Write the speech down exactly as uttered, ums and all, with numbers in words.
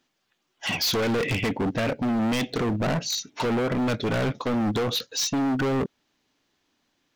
Suele ejecutar un Metro Bass color natural con dos single